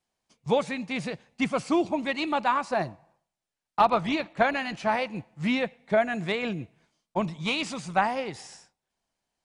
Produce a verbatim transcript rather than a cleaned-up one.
Wo sind diese? Die Versuchung wird immer da sein. Aber wir können entscheiden, wir können wählen. Und Jesus weiß,